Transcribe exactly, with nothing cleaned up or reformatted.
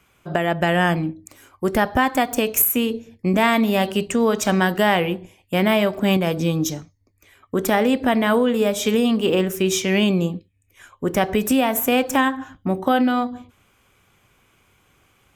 barabarani. Utapata teksi ndani ya kituo cha magari yanayokwenda Jinja. Utalipa nauli ya shilingi elfu ishirini. Utapitia Seta, Mukono